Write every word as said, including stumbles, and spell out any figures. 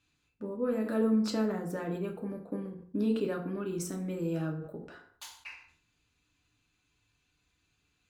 Bw'oba oyagala omukyala azaalire kumukumu nyiikira kumuliisa mmere ya bukupa.